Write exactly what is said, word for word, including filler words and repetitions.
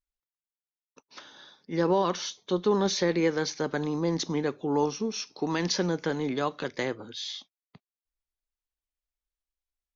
Llavors tota una sèrie d'esdeveniments miraculosos comencen a tenir lloc a Tebes.